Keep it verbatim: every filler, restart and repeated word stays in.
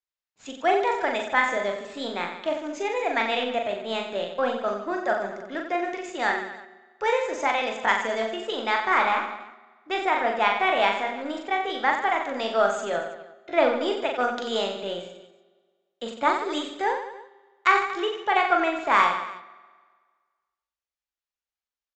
Si cuentas con espacio de oficina que funcione de manera independiente o en conjunto con tu club de nutrición, puedes usar el espacio de oficina para desarrollar tareas administrativas para tu negocio, reunirte con clientes. ¿Estás listo? Haz clic para comenzar.